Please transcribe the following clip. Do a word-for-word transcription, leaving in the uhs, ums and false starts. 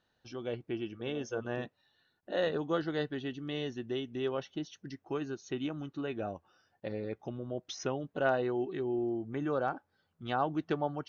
jogar R P G de mesa, né? É, eu gosto de jogar R P G de mesa e D e D, eu acho que esse tipo de coisa seria muito legal. É, como uma opção para eu, eu melhorar em algo e ter uma